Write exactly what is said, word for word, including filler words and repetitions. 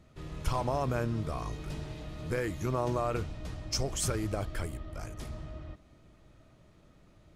tamamen dağıldı ve Yunanlar çok sayıda kayıp verdi.